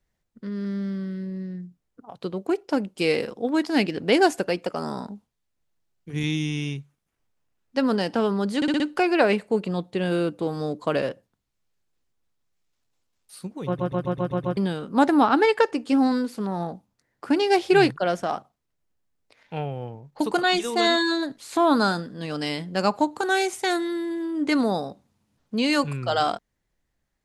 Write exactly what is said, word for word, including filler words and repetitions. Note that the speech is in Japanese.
うーん。あとどこ行ったっけ覚えてないけど、ベガスとか行ったかな。ええ、でもね、多分もうじゅっかいぐらいは飛行機乗ってると思う、彼。すごいな。犬まあでもアメリカって基本、その、国が広いうん。からさ、ああ、そっか、移国内動がね。線、そうなのよね。だから国内線でも、ニューヨーうん。クから